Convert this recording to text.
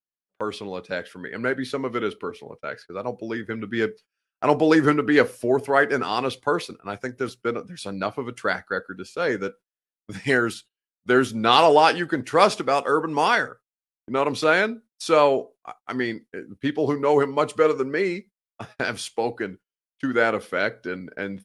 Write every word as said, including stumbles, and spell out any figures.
personal attacks for me. And maybe some of it is personal attacks because I don't believe him to be a, I don't believe him to be a forthright and honest person. And I think there's been, a, there's enough of a track record to say that there's, there's not a lot you can trust about Urban Meyer. You know what I'm saying? So, I mean, people who know him much better than me have spoken to that effect and, and